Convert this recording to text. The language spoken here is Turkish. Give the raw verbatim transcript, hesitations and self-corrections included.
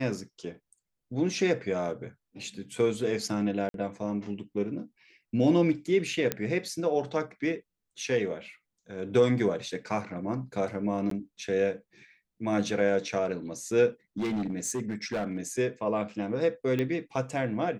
yazık ki. Bunu şey yapıyor abi. İşte sözlü efsanelerden falan bulduklarını. Monomit diye bir şey yapıyor. Hepsinde ortak bir şey var. E, döngü var işte. Kahraman. Kahramanın şeye maceraya çağrılması, yenilmesi, güçlenmesi falan filan. Böyle hep böyle bir patern var.